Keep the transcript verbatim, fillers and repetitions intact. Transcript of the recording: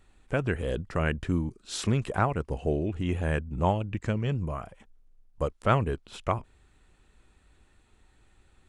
Featherhead tried to slink out at the hole he had gnawed to come in by, but found it stopped.